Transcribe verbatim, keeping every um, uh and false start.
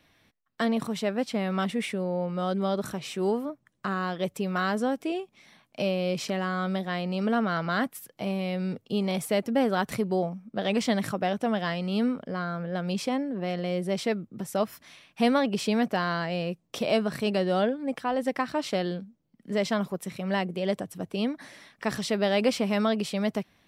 אני חושבת שמשהו שהוא מאוד מאוד חשוב, הרתימה הזאת של המראיינים למאמץ, היא נעשית בעזרת חיבור. ברגע שנחבר את המראיינים למישן, ולזה שבסוף הם מרגישים את הכאב הכי גדול, נקרא לזה ככה, של זה שאנחנו צריכים להגדיל את הצוותים, ככה שברגע שהם מרגישים את